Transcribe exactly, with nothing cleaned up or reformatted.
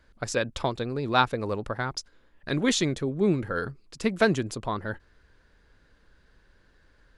I said tauntingly, laughing a little perhaps, and wishing to wound her, to take vengeance upon her.